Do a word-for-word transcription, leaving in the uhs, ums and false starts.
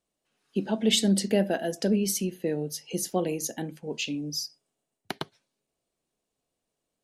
He published them together as W. C. Fields' "His Follies and Fortunes".